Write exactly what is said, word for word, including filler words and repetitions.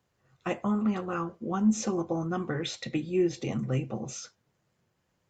I only allow one-syllable numbers to be used in labels.